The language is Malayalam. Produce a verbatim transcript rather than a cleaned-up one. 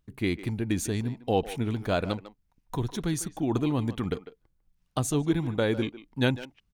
കേക്കിന്റെ ഡിസൈനും ഓപ്ഷനുകളും കാരണം കുറച്ച് പൈസ കൂടുതൽ വന്നിട്ടുണ്ട്. അസൗകര്യമുണ്ടായതിൽ ഞാൻ